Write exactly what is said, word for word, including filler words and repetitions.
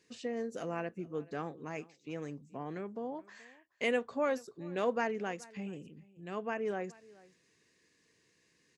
emotions. A lot of people don't like feeling vulnerable. And of course, nobody likes pain. Nobody likes